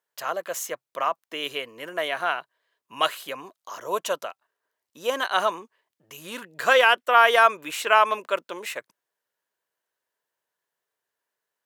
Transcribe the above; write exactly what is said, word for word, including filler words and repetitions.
चालकस्य प्राप्तेः निर्णयः मह्यम् अरोचत, येन अहं दीर्घयात्रायां विश्रामं कर्तुं शक्नोमि।